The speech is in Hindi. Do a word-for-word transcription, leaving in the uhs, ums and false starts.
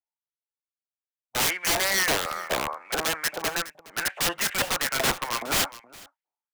भाई मैंने मैंने मैंने मैंने फर्स्ट डे फिल्म को देखा था उसका मामला,